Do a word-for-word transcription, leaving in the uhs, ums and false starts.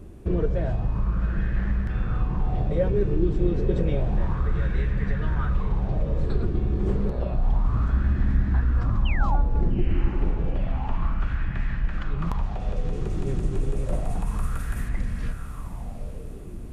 मुड़ते हैं भैया, हमें रूल्स वूल्स कुछ नहीं होते हैं भैया, देख के चलो आगे।